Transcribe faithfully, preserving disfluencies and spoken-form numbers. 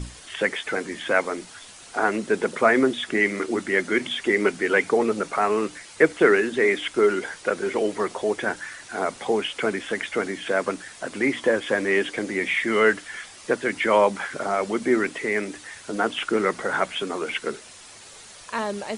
six twenty-seven. And the deployment scheme would be a good scheme. It'd be like going on the panel. If there is a school that is over quota uh, post twenty-six twenty-seven, at least S N As can be assured that their job uh, would be retained in that school or perhaps another school. Um, I